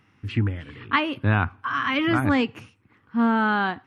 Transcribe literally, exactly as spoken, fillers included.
of humanity. I, yeah. I just nice. like, uh,